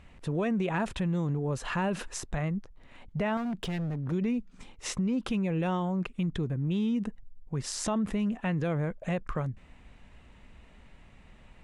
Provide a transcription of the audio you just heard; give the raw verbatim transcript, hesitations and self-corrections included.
So when the afternoon was half spent, down came the goody, sneaking along into the mead with something under her apron.